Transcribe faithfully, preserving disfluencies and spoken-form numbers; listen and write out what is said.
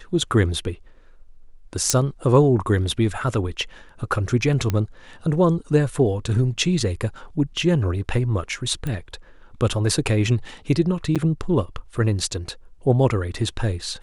was Grimsby, the son of old Grimsby of Hatherwich, a country gentleman, and one, therefore, to whom Cheesacre would generally pay much respect. But on this occasion he did not even pull up for an instant, or moderate his pace.